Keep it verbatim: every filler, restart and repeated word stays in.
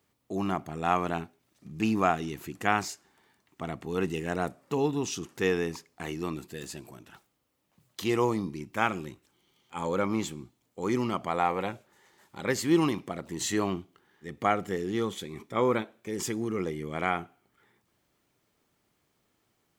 una palabra viva y eficaz para poder llegar a todos ustedes ahí donde ustedes se encuentran. Quiero invitarle ahora mismo a oír una palabra, a recibir una impartición de parte de Dios en esta hora que de seguro le llevará